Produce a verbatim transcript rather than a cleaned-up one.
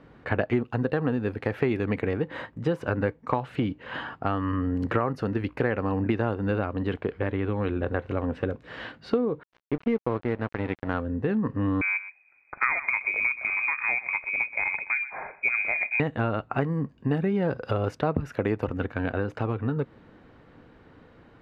கடை. அந்த டைமில் வந்து இந்த கெஃபே எதுவுமே கிடையாது. ஜஸ்ட் அந்த காஃபி கிரவுண்ட்ஸ் வந்து விற்கிற இடமா உண்டி தான் அது வந்து அமைஞ்சிருக்கு. வேறு எதுவும் இல்லை அந்த இடத்துல அவங்க சேலம். ஸோ இப்படியே போக என்ன பண்ணியிருக்கேன்னா வந்து நிறைய ஸ்டார்பக்ஸ் கடையை திறந்துருக்காங்க. அதாவது ஸ்டார்பக்ஸ்னால் இந்த